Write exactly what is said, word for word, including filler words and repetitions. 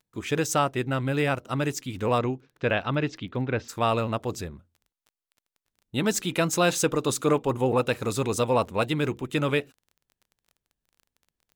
šedesát jedna miliard amerických dolarů, které americký kongres schválil na podzim. Německý kancléř se proto skoro po dvou letech rozhodl zavolat Vladimiru Putinovi,